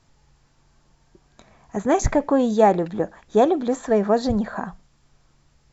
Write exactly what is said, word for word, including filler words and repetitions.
а знаешь какую я люблю я люблю своего жениха